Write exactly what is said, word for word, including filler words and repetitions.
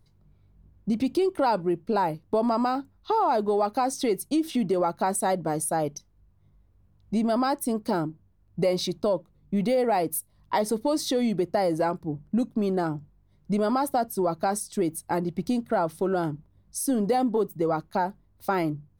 the pikin crab reply, but mama, how I go waka straight if you dey waka side by side? The mama think am, then she talk, you dey right, I suppose show you better example, look me now. The mama start to waka straight and the pikin crab follow am. Soon dem both dey waka fine.